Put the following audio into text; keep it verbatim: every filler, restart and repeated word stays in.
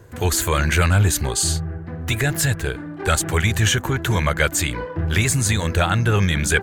anspruchsvollen Journalismus. Die Gazette, das politische Kulturmagazin. Lesen Sie unter anderem im September